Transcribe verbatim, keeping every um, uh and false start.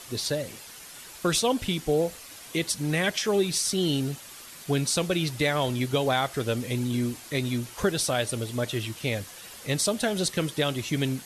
to say. For some people, it's naturally seen when somebody's down, you go after them and you and you criticize them as much as you can. And sometimes this comes down to human